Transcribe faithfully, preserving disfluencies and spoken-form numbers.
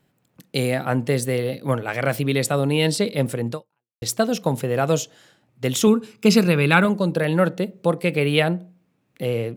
eh, antes de bueno, la Guerra Civil estadounidense, enfrentó a Estados Confederados del Sur, que se rebelaron contra el norte porque querían eh,